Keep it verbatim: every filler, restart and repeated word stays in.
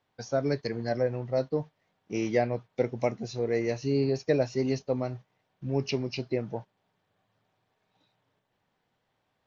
empezarla y terminarla en un rato y ya no preocuparte sobre ella. Sí, es que las series toman mucho, mucho tiempo.